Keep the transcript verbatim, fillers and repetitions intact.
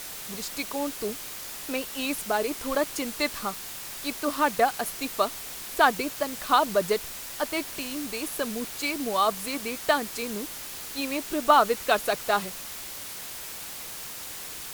ਦ੍ਰਿਸ਼ਟੀਕੋਣ ਤੋਂ, ਮੈਂ ਇਸ ਬਾਰੇ ਥੋੜ੍ਹਾ ਚਿੰਤਤ ਹਾਂ ਕੀ ਤੁਹਾਡਾ ਅਸਤੀਫਾ ਸਾਡੇ ਤਨਖਾਹ ਬਜਟ ਅਤੇ ਟੀਮ ਦੇ ਸਮੁੱਚੇ ਮੁਆਵਜ਼ੇ ਦੇ ਢਾਂਚੇ ਨੂੰ ਕਿਵੇਂ ਪ੍ਰਭਾਵਿਤ ਕਰ ਸਕਦਾ ਹੈ।